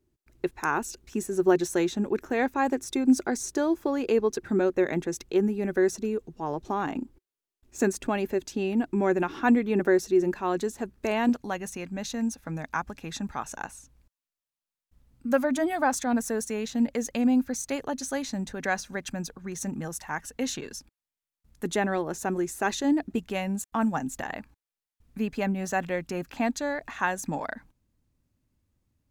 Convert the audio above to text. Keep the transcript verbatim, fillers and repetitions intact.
If passed, pieces of legislation would clarify that students are still fully able to promote their interest in the university while applying. Since twenty fifteen, more than one hundred universities and colleges have banned legacy admissions from their application process. The Virginia Restaurant Association is aiming for state legislation to address Richmond's recent meals tax issues. The General Assembly session begins on Wednesday. V P M News editor Dave Cantor has more.